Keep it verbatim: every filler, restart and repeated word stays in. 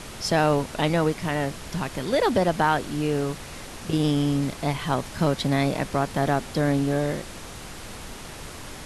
So I know we kind of talked a little bit about you being a health coach, and I, I brought that up during your